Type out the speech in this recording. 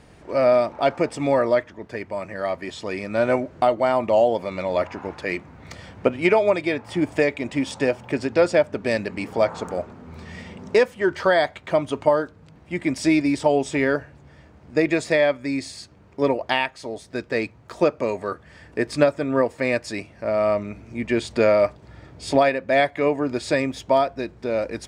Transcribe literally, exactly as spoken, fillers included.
Uh, I put some more electrical tape on here, obviously, and then I wound all of them in electrical tape. But you don't want to get it too thick and too stiff because it does have to bend and be flexible. If your track comes apart, you can see these holes here. They just have these little axles that they clip over. It's nothing real fancy. Um, you just uh, slide it back over the same spot that uh, it's